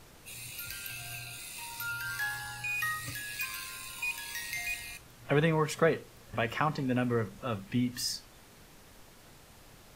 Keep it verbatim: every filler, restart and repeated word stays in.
Everything works great. By counting the number of, of beeps